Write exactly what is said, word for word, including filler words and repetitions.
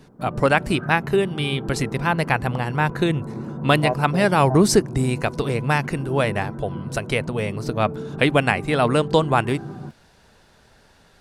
productive มากขึ้นมีประสิทธิภาพในการทำงานมากขึ้นมันยังทำให้เรารู้สึกดีกับตัวเองมากขึ้นด้วยนะผมสังเกตตัวเองรู้สึกว่าเฮ้ยวันไหนที่เราเริ่มต้นวันด้วย